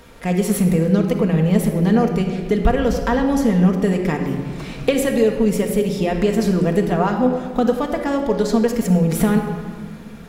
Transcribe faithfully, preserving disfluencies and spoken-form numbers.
calle sesenta y dos Norte con avenida Segunda Norte del barrio Los Álamos en el norte de Cali. El servidor judicial se dirigía a pie hacia su lugar de trabajo cuando fue atacado por dos hombres que se movilizaban